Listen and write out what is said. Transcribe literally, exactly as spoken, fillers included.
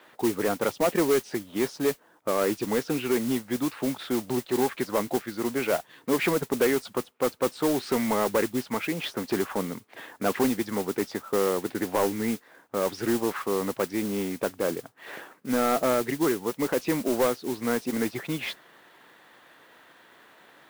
Такой вариант рассматривается, если эти мессенджеры не введут функцию блокировки звонков из-за рубежа. Ну, в общем, это поддается под, под, под соусом борьбы с мошенничеством телефонным, на фоне, видимо, вот этих, вот этой волны взрывов, нападений и так далее. Григорий, вот мы хотим у вас узнать именно технически.